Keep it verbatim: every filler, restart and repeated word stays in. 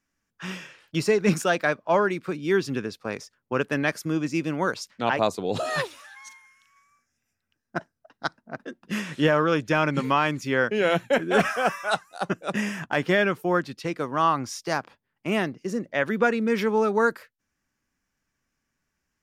You say things like, I've already put years into this place. What if the next move is even worse? Not I- possible. Yeah, we're really down in the mines here. Yeah. I can't afford to take a wrong step. And isn't everybody miserable at work?